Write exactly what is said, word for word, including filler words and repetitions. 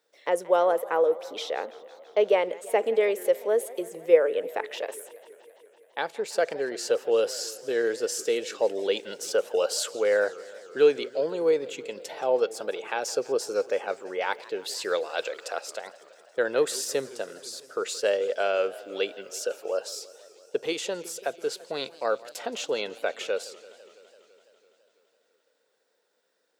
as well as alopecia. Again, secondary syphilis is very infectious. After secondary syphilis, there's a stage called latent syphilis, where really the only way that you can tell that somebody has syphilis is that they have reactive serologic testing. There are no symptoms, per se, of latent syphilis. The patients at this point are potentially infectious,